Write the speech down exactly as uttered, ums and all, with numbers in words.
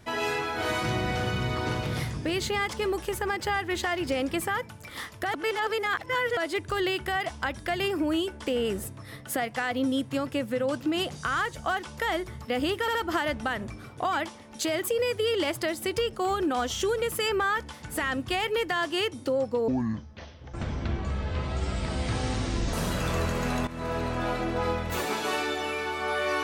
पेश है आज के मुख्य समाचार विशाली जैन के साथ। कल विधानसभा बजट को लेकर अटकलें हुई तेज। सरकारी नीतियों के विरोध में आज और कल रहेगा भारत बंद। और चेल्सी ने दी लेस्टर सिटी को नौ शून्य से मात। सैम केर ने दागे दो गोल।